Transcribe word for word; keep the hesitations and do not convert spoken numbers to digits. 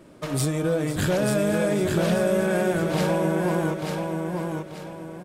زیر این خیمه